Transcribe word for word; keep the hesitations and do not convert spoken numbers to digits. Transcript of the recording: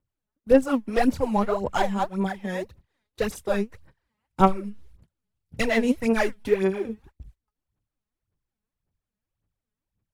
there's a mental model I have in my head, just like um, in anything I do,